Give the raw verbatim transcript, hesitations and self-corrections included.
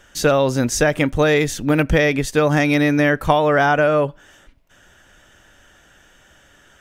Sells in second place. Winnipeg is still hanging in there. Colorado